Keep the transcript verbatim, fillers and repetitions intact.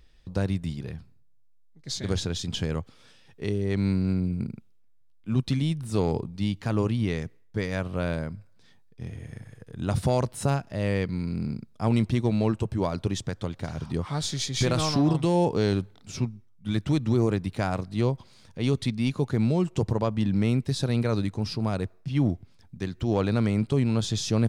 da ridire. Devo essere sincero. Ehm, l'utilizzo di calorie per eh, la forza è, mh, ha un impiego molto più alto rispetto al cardio. Ah, sì, sì, per sì, assurdo, no, no. Eh, sulle tue due ore di cardio, io ti dico che molto probabilmente sarai in grado di consumare più del tuo allenamento in una sessione